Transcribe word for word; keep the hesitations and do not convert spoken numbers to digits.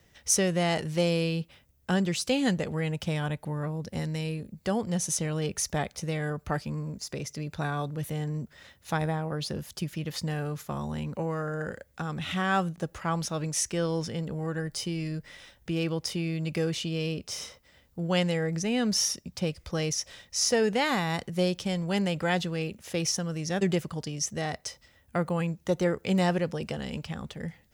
so that they understand that we're in a chaotic world and they don't necessarily expect their parking space to be plowed within five hours of two feet of snow falling, or um, have the problem-solving skills in order to be able to negotiate when their exams take place, so that they can, when they graduate, face some of these other difficulties that are going that they're inevitably going to encounter.